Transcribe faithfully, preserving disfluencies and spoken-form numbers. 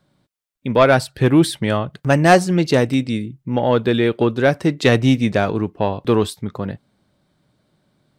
این بار از پروس میاد و نظم جدیدی، معادله قدرت جدیدی در اروپا درست میکنه.